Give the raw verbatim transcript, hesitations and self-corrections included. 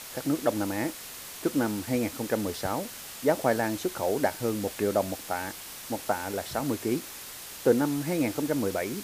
các nước Đông Nam Á. Trước năm hai nghìn không trăm mười sáu, giá khoai lang xuất khẩu đạt hơn một triệu đồng một tạ, một tạ là sáu mươi ki lô gam. Từ năm hai nghìn không trăm mười bảy